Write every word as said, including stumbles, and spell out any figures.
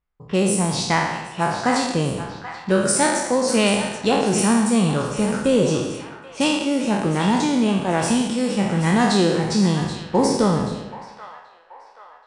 掲載した百科事典ろくさつ構成約さんぜんろっぴゃくページ。せんきゅうひゃくななじゅうねんからせんきゅうひゃくななじゅうはちねんボストン